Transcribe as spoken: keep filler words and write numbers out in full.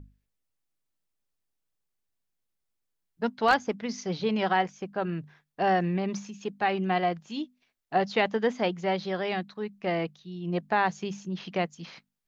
Donc toi, c'est plus général. C'est comme, euh, même si c'est pas une maladie, euh, tu as tendance à exagérer un truc, euh, qui n'est pas assez significatif.